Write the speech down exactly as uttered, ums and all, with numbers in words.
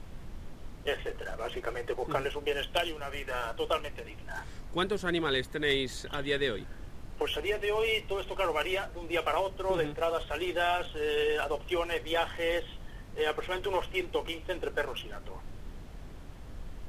etcétera. Básicamente buscarles un bienestar y una vida totalmente digna. ¿Cuántos animales tenéis a día de hoy? Pues a día de hoy todo esto, claro, varía de un día para otro, uh-huh. de entradas, salidas, eh, adopciones, viajes, eh, aproximadamente unos ciento quince entre perros y gatos.